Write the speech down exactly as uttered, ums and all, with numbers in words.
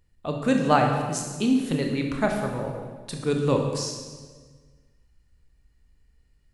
A good life is infinitely preferable to good looks.